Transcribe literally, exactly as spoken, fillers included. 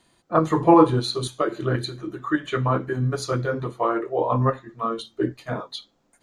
Anthropologists have speculated that the creature might be a misidentified or unrecognized big cat.